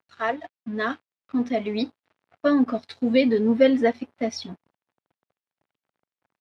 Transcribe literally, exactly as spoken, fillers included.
central n'a, quant à lui, pas encore trouvé de nouvelles affectations.